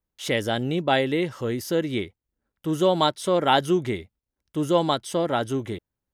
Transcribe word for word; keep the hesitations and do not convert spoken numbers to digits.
शेजान्नी बायले हय सर ये. तुजो मात्सो राजू घे, तुजो मात्सो राजू घे.